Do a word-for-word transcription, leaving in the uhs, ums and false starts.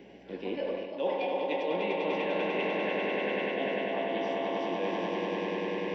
Okay. No, no, it's only considered a date that both parties consider it a date.